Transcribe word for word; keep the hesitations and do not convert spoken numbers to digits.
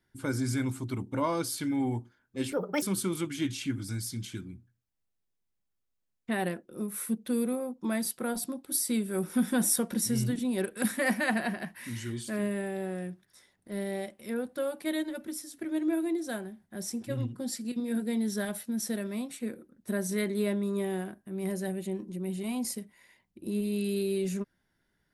fazer isso aí no futuro próximo? É, tipo, quais são os seus objetivos nesse sentido? Cara, o futuro mais próximo possível. Só preciso do Uhum. dinheiro. Justo. É, é, eu tô querendo, eu preciso primeiro me organizar, né? Assim que eu Uhum. conseguir me organizar financeiramente, trazer ali a minha, a minha reserva de, de emergência e